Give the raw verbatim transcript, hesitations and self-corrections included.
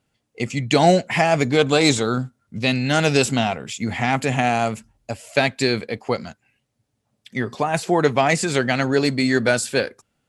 If you don't have a good laser, then none of this matters. You have to have effective equipment. Your class four devices are going to really be your best fit.